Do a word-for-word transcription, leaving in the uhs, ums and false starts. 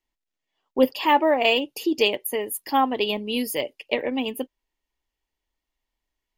With cabaret, tea dances, comedy and music, it remains a